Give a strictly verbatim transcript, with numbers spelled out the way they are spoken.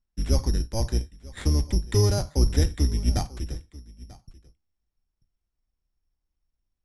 il gioco del poker sono tuttora oggetto di dibattito.